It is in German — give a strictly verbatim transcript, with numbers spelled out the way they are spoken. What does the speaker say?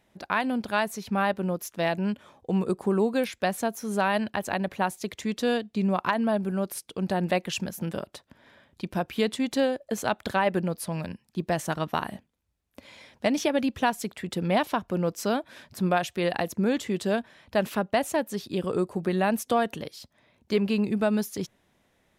einunddreißig Mal benutzt werden, um ökologisch besser zu sein als eine Plastiktüte, die nur einmal benutzt und dann weggeschmissen wird. Die Papiertüte ist ab drei Benutzungen die bessere Wahl. Wenn ich aber die Plastiktüte mehrfach benutze, zum Beispiel als Mülltüte, dann verbessert sich ihre Ökobilanz deutlich. Demgegenüber müsste ich